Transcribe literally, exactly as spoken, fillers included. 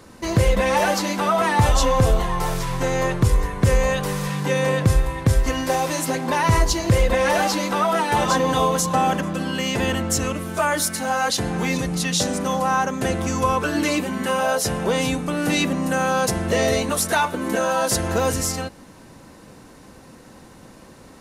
Magic, magic, yeah, yeah, yeah. Your love is like magic, magic, magic. I know it's hard to believe it until the first touch. We magicians know how to make you all believe in us. When you believe in us, there ain't no stopping us, cause it's your